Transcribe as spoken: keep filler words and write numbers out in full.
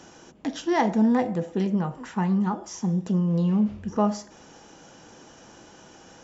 actually I don't like the feeling of trying out something new because